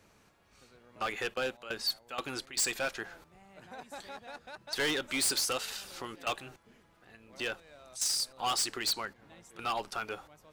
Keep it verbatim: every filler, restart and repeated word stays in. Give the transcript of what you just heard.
not get hit by it, but Falcon is pretty safe after. It's very abusive stuff from Falcon, and yeah, it's honestly pretty smart, but not all the time though.